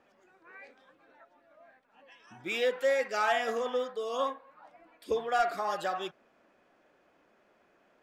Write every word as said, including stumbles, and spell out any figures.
বিয়েতে গায়ে হলুদ ও থোবড়া খাওয়া যাবে?